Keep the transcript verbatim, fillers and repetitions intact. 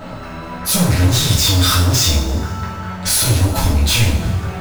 纵人一经横行，虽有恐惧，